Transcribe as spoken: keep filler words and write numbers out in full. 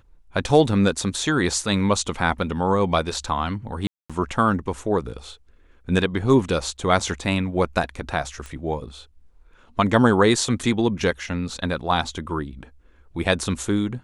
I told him that some serious thing must have happened to Moreau by this time, or he would have returned before this, and that it behooved us to ascertain what that catastrophe was. Montgomery raised some feeble objections, and at last agreed. We had some food,